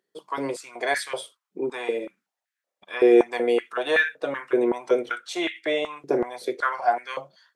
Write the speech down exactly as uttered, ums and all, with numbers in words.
pues mis ingresos de, eh, de mi proyecto, mi emprendimiento en dropshipping. También estoy trabajando